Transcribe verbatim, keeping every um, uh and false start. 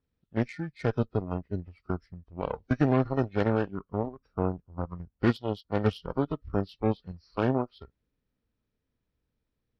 Make sure you check out the link in the description below. You can learn how to generate your own recurring revenue business and discover the principles and frameworks that